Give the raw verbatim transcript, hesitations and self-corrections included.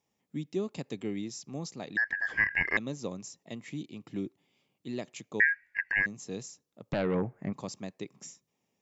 Retail categories most likely to Amazon's entry include electrical appliances, apparel, and cosmetics.